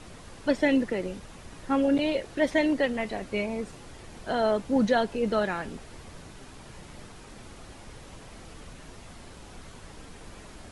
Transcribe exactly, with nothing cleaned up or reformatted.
पसंद करें। हम उन्हें प्रसन्न करना चाहते हैं इस अ, पूजा के दौरान।